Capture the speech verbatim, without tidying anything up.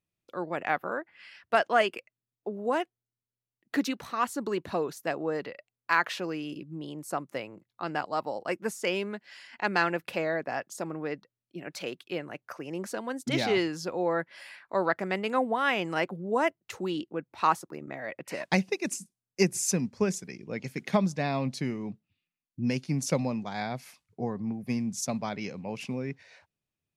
or whatever. But like, what could you possibly post that would actually mean something on that level? Like the same amount of care that someone would, you know, take in like cleaning someone's dishes yeah. or or recommending a wine. Like what tweet would possibly merit a tip? I think it's it's simplicity. Like if it comes down to making someone laugh or moving somebody emotionally,